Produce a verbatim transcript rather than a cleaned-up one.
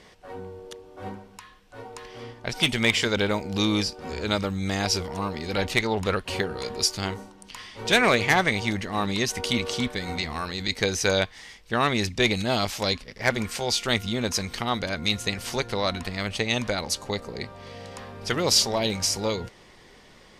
I just need to make sure that I don't lose another massive army, that I take a little better care of it this time. Generally, having a huge army is the key to keeping the army, because uh, if your army is big enough, like, having full-strength units in combat means they inflict a lot of damage, they end battles quickly. It's a real sliding slope.